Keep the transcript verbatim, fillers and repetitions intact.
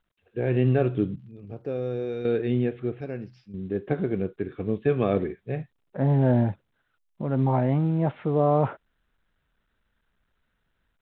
来年になると、また円安がさらに進んで高くなってる可能性もあるよね。ええ、俺、まあ、円安は、